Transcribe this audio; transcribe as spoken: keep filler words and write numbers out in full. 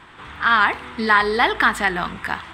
আর লাল লাল কাঁচা লঙ্কা।